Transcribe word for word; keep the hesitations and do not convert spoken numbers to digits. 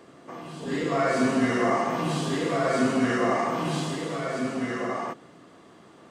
Realize no mirror. Realize no mirror.